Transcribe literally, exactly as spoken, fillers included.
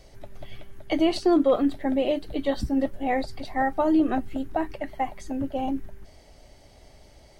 Additional buttons permitted adjusting the player's guitar volume and feedback effects in the game.